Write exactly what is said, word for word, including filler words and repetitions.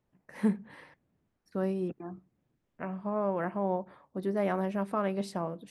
所以，然后然后我就在阳台上放了一个小